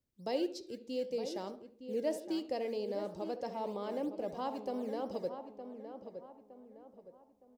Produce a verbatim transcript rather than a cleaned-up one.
Batch इत्येतेषां निरस्तीकरणेन भवतः मानं प्रभावितं न भवति।